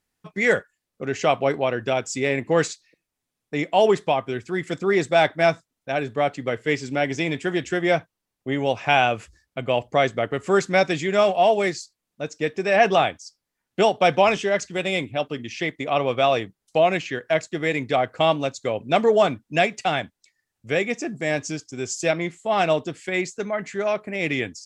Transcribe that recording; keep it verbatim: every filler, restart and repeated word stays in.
beer. Go to shop whitewater dot c a. And of course, the always popular three for three is back, Meth. That is brought to you by Faces Magazine. And Trivia Trivia, we will have a golf prize back. But first, Meth, as you know, always, let's get to the headlines. Built by Bonnechere Excavating Incorporated, helping to shape the Ottawa Valley. Bonnechere Excavating dot com. Let's go. Number one, nighttime. Vegas advances to the semifinal to face the Montreal Canadiens.